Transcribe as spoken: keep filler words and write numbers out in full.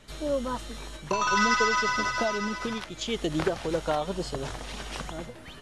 یو بس دا خو مونږ ته داسې ښه ښکاري، مونږ کلي کې چېرته دي دا خو لکه هغه داسې ده.